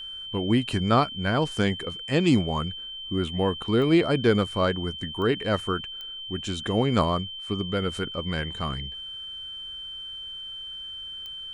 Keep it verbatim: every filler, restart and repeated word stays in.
But we cannot now think of anyone who is more clearly identified with the great effort which is going on for the benefit of mankind.